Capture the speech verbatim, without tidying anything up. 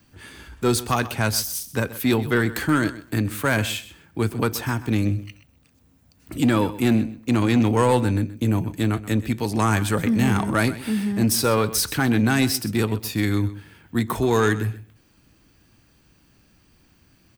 Those podcasts that feel very current and fresh with what's happening, you know, in, you know, in the world and, you know, in, in people's lives right mm-hmm. now, right? Mm-hmm. And so it's kind of nice to be able to record